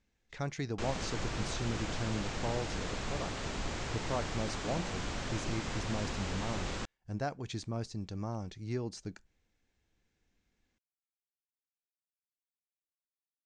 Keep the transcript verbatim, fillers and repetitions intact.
Country, the wants of the consumer determine the quality of the product. The product most wanted is, is most in demand, and that which is most in demand yields the